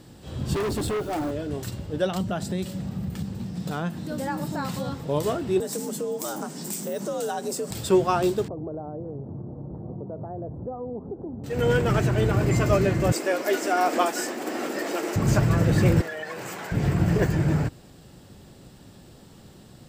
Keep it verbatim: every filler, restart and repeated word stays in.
Sino susuka? Ayan o. May dala kang plastic? Ha? Dala ko sa ako. O ba? Di na siya masuka. Ito, lagi siya sukain to pag malayo. Punta tayo, let's go! Sino nga nakasakay na kami sa roller coaster ay sa bus. Sa, sa carousel.